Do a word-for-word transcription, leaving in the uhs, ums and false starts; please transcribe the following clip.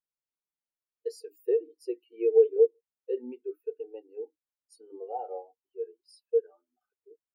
Asebter yettak-iyi i wayeḍ almi d-ufiɣ iman-iw ttnemḍaṛeɣ gar yisefra n Mexluf.